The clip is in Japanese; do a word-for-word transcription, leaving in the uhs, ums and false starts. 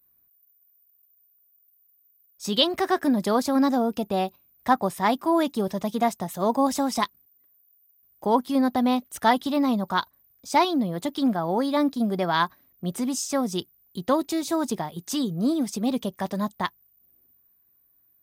資源価格の上昇などを受けて過去最高益を叩き出した総合商社。高級のため使い切れないのか、社員の預貯金が多いランキングでは三菱商事、伊藤忠商事がいちいにいを占める結果となった。